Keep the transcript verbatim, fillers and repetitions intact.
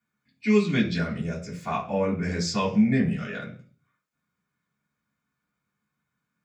جزو جمعیت فعال به حساب نمی آیند.